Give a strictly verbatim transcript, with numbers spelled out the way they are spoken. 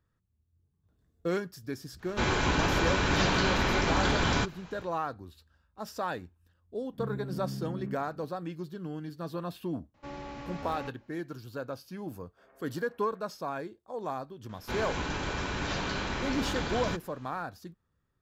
Antes desse escândalo, Maciel presidiu a Sociedade Amigos de Interlagos, a S A I, outra organização ligada aos Amigos de Nunes na Zona Sul. O compadre Pedro José da Silva foi diretor da S A I ao lado de Maciel. Ele chegou a reformar-se